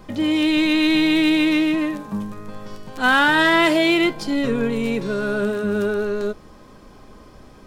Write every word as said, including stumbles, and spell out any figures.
Dear, I hated to leave her.